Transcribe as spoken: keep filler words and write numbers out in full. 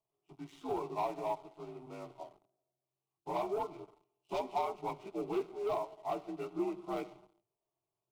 to be sure that I concentrated in mankind. But I warn you, sometimes when people wake me up, I can get really cranky.